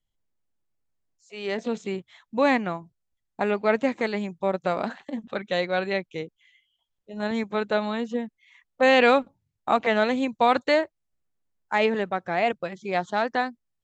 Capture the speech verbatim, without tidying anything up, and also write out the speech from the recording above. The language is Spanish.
Sí, eso sí. Bueno, a los guardias que les importa, ¿va? Porque hay guardias que, que no les importa mucho. Pero, aunque no les importe, a ellos les va a caer, pues si asaltan.